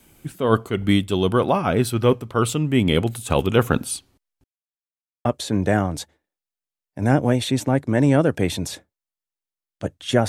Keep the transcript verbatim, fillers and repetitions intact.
Or could be deliberate lies without the person being able to tell the difference. Ups and downs. And that way she's like many other patients. But just